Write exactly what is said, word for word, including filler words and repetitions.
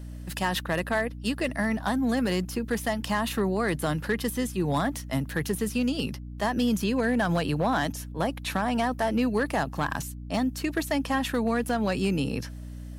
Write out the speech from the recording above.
With Cash Credit Card, you can earn unlimited two percent cash rewards on purchases you want and purchases you need. That means you earn on what you want, like trying out that new workout class, and two percent cash rewards on what you need.